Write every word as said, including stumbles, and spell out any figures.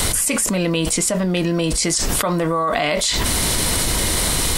six millimeters, seven millimeters from the raw edge.